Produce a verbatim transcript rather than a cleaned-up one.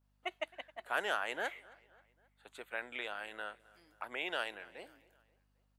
కానీ ఆయన such a friendly, ఆయన ఆ మెయిన్ ఆయన అండి